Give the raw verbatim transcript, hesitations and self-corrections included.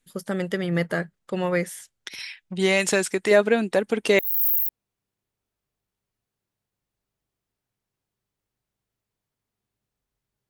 justamente mi meta. ¿Cómo ves? Bien, ¿sabes qué te iba a preguntar? Porque